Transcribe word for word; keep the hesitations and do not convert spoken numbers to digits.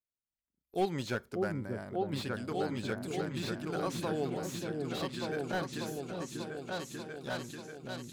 olmayacaktı olmayacak, bende yani. Olmayacak, bir şekilde olmayacaktı. Çünkü bir şekilde asla olmaz. Bir şekilde herkes yani